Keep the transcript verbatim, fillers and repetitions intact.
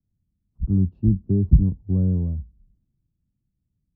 включи песню лейла